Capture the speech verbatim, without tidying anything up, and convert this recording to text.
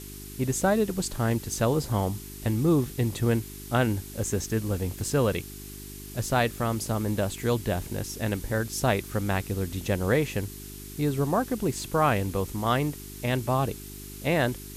he decided it was time to sell his home and move into an unassisted living facility. Aside from some industrial deafness and impaired sight from macular degeneration, he is remarkably spry in both mind and body, and,